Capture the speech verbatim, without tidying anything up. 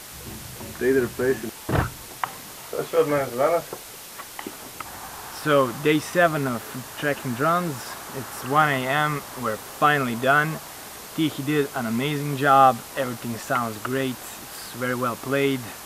Отойди репресsion. Що від мене зараз? So, day seven of tracking drones. It's one A M We're finally done. Tiki did an amazing job. Everything sounds great. It's very well played.